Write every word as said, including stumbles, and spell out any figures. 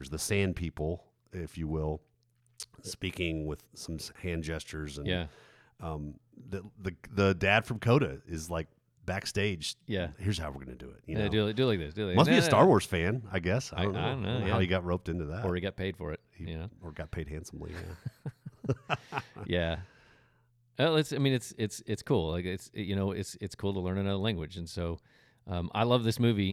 the sand people, if you will, speaking with some hand gestures. And yeah. um, the, the the dad from Coda is like backstage. Yeah. Here's how we're going to do it. You yeah, know? do, do like this. Do like Must no, be a Star no. Wars fan, I guess. I don't I, know, I don't know, I don't know yeah. how he got roped into that. Or he got paid for it. He, you know? Or got paid handsomely, yeah. yeah. Well, it's, I mean, it's it's it's cool. Like it's you know, it's it's cool to learn another language, and so um, I love this movie.